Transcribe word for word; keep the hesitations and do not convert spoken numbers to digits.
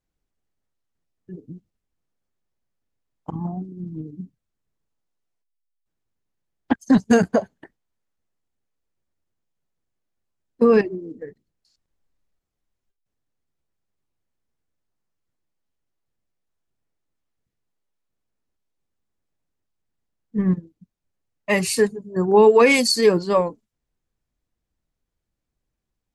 嗯，哦，对对对，嗯，哎，是是是，我我也是有这种。